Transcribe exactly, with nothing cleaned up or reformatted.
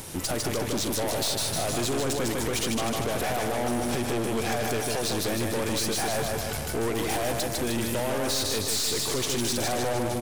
and take the doctor's advice. Uh, there's always been a question mark about how long people would have their positive antibodies that had already had the virus. It's a question as to how long